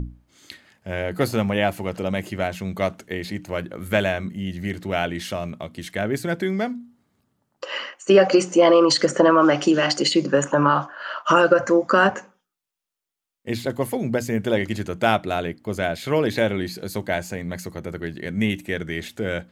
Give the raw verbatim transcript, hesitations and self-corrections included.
Köszönöm, hogy elfogadtad a meghívásunkat, és itt vagy velem így virtuálisan a kis kávészünetünkben. Szia Krisztián, én is köszönöm a meghívást, és üdvözlöm a hallgatókat. És akkor fogunk beszélni tényleg egy kicsit a táplálékozásról, és erről is szokás szerint megszokhattatok, hogy négy kérdést